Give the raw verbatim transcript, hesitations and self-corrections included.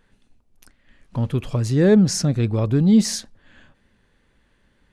Quant au troisième, saint Grégoire de Nice,